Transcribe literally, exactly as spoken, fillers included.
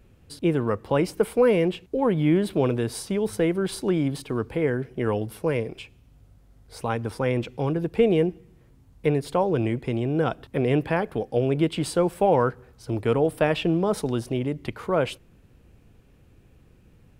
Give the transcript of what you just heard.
Either replace the flange or use one of the Seal Saver sleeves to repair your old flange. Slide the flange onto the pinion and install a new pinion nut. An impact will only get you so far. Some good old-fashioned muscle is needed to crush